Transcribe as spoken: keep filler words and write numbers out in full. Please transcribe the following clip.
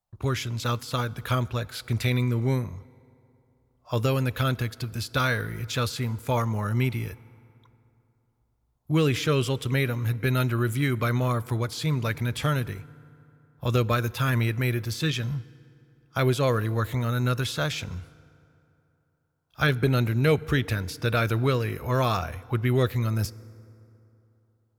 portions outside the complex containing the womb, although in the context of this diary it shall seem far more immediate. Willie Show's ultimatum had been under review by Marv for what seemed like an eternity, although by the time he had made a decision, I was already working on another session. I have been under no pretense that either Willie or I would be working on this